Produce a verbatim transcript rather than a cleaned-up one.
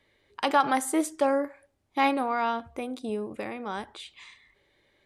I got my sister. Hi, Nora. Thank you very much.